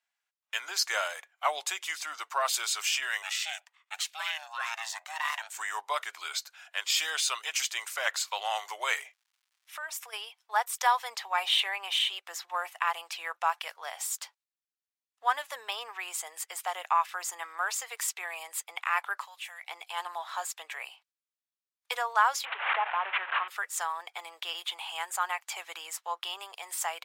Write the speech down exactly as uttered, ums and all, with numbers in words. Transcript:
In this guide, I will take you through the process of shearing a sheep, explain why it is a good item for your bucket list, and share some interesting facts along the way. Firstly, let's delve into why shearing a sheep is worth adding to your bucket list. One of the main reasons is that it offers an immersive experience in agriculture and animal husbandry. It allows you to step out of your comfort zone and engage in hands-on activities while gaining insight